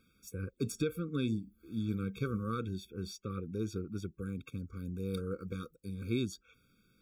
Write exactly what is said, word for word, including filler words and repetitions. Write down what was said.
So it's definitely, you know, Kevin Rudd has, has started. There's a there's a brand campaign there about, you know, he's